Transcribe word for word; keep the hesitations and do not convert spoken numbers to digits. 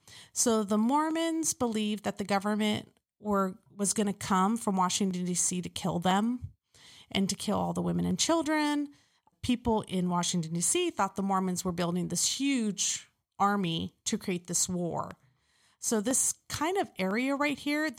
So the Mormons believed that the government were was going to come from Washington, D C to kill them and to kill all the women and children. People in Washington, D C thought the Mormons were building this huge army to create this war. So this kind of area right here,